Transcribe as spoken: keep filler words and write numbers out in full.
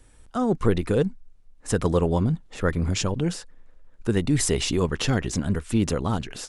"Oh, pretty good," said the little woman, shrugging her shoulders, though they do say she overcharges and underfeeds her lodgers.